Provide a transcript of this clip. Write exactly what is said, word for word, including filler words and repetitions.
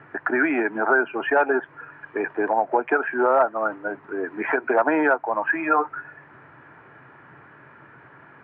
escribí en mis redes sociales, este, como cualquier ciudadano, en, en, en mi gente amiga, conocidos,